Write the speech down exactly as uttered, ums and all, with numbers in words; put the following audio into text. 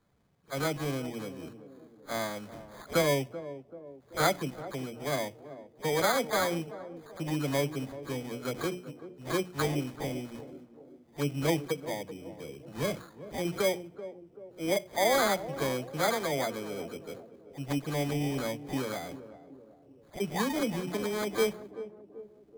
I'm not doing any interviews. Um, so that's interesting as well. But what I found to be the most interesting is that this this rating change with no football being played. Yes. And so what, all I have to say is, because I don't know why they really did this, because we can only, you know, theorize. If you're going to do something like this,